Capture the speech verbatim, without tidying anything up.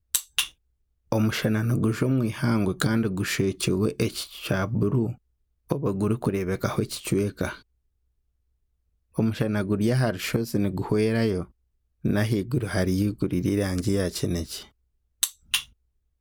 Omushana nigujwa omu ihangwe kandi gushwekirwe ekicu kya bururu oba gurikureebekaho ekicweka. Omushana guri aha rushozi niguhwerayo n'ahaiguru hariyo eiguru ry'erangi ya kinekye.